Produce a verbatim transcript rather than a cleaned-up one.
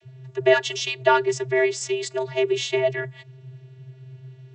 The Belgian sheepdog is a very seasonal heavy shedder.